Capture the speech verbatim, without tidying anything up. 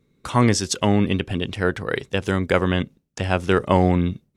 Kong is its own independent territory. They have their own government. They have their own